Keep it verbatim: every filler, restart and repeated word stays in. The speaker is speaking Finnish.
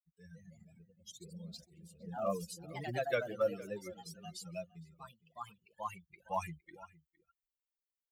Minä käytin välillä levytysselässä läpi niitä pahimpia. pahimpia.